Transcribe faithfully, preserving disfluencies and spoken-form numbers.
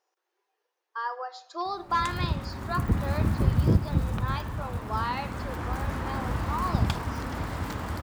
I was told by my instructor to use a nichrome wire to burn metal molecules.